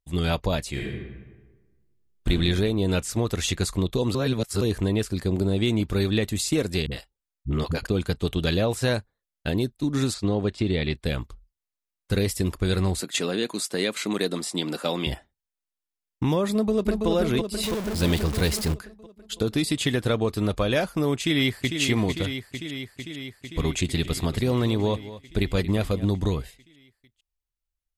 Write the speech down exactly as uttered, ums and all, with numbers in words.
апатию. Приближение надсмотрщика с кнутом заставило их на несколько мгновений проявлять усердие, но как только тот удалялся, они тут же снова теряли темп. Трестинг повернулся к человеку, стоявшему рядом с ним на холме. «Можно было предположить, — заметил Трестинг, — что тысячи лет работы на полях научили их хоть чему-то». Поручитель посмотрел на него, приподняв одну бровь.